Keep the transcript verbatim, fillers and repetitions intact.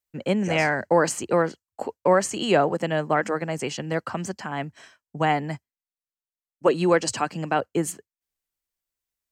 in yes. there, or a C, or or a C E O within a large organization, there comes a time when what you are just talking about is